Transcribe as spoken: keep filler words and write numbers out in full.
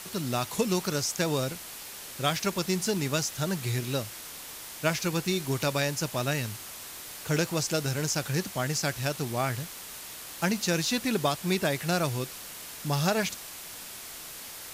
लाखो लोक रस्त्यावर राष्ट्रपतींचं निवासस्थान घेरलं. राष्ट्रपती गोटाबायांचं पलायन, खडकवासला धरण साखळीत पाणीसाठ्यात वाढ आणि चर्चेतील बातमीत ऐकणार आहोत महाराष्ट्र